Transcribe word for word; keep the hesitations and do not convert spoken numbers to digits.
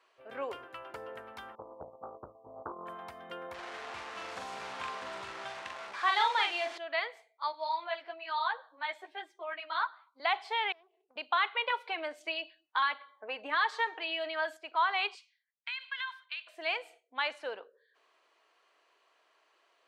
रू, hello my dear students, a warm welcome you all. Myself is Purnima, lecturer in Department of Chemistry at Vidhyashram Pre-University College, Temple of Excellence, Mysuru.